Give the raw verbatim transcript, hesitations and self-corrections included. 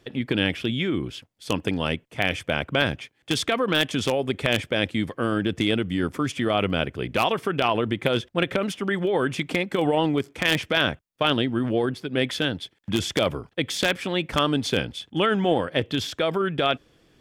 you can actually use, something like Cashback Match. Discover matches all the cash back you've earned at the end of your first year automatically, dollar for dollar, because when it comes to rewards, you can't go wrong with cash back. Finally, rewards that make sense. Discover. Exceptionally common sense. Learn more at discover dot com.